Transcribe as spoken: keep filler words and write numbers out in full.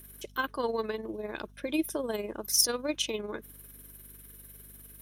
Aqua women wear a pretty fillet of silver chainwork.